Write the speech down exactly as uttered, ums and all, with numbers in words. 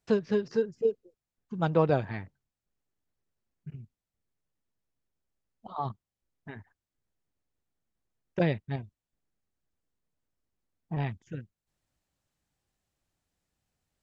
是是是是是蛮多的，哎，嗯，哦，嗯，对，嗯，哎，是，